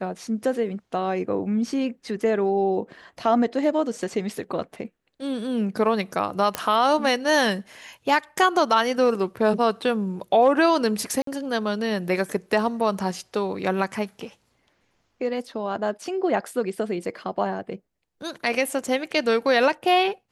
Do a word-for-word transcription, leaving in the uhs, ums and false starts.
야, 진짜 재밌다. 이거 음식 주제로 다음에 또 해봐도 진짜 재밌을 것 같아. 응, 응, 그러니까. 나 다음에는 약간 더 난이도를 높여서 좀 어려운 음식 생각나면은 내가 그때 한번 다시 또 연락할게. 그래, 좋아. 나 친구 약속 있어서 이제 가봐야 돼. 응, 알겠어. 재밌게 놀고 연락해.